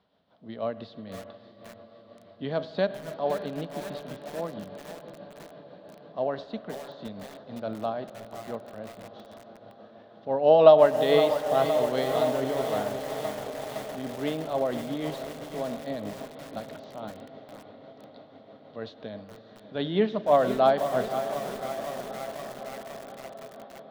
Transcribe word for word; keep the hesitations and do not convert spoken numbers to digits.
We are dismayed. You have set our iniquities before you, our secret sins in the light of your presence. For all our days pass away under your wrath. We bring our years to an end like a sign. Verse ten. The years of our life are